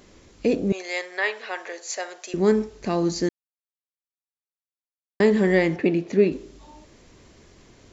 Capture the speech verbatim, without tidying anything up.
eight million nine hundred seventy-one thousand nine hundred twenty-three,